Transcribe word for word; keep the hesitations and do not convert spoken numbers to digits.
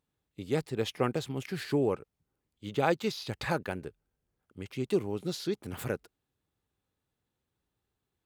یتھ ریسٹورینٹس منٛز چھ شور۔ یہ جاے چھےٚ سیٹھاہ گندٕ۔ مےٚ چھ ییٚتہ روزنس سۭتۍ نفرت۔